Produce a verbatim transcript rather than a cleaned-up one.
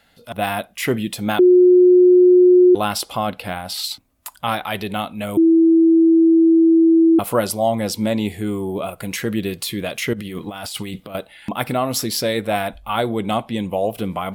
that tribute to Matt last podcast. I, I did not know for as long as many who uh, contributed to that tribute last week, but I can honestly say that I would not be involved in Bible